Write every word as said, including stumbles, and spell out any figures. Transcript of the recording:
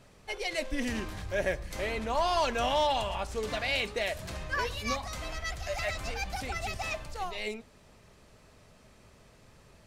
D L T! Eh, eh no, no, assolutamente! No, eh, no. Perché eh, sì, sì, sì, sì.